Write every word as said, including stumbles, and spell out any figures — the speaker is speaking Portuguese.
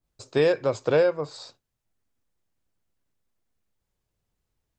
te- das trevas.